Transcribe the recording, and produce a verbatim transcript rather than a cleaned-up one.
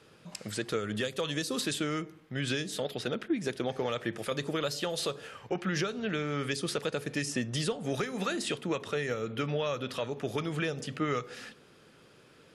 Vous êtes le directeur du vaisseau, c'est ce musée, centre, on ne sait même plus exactement comment l'appeler. Pour faire découvrir la science aux plus jeunes, le vaisseau s'apprête à fêter ses dix ans. Vous réouvrez surtout après deux mois de travaux pour renouveler un petit peu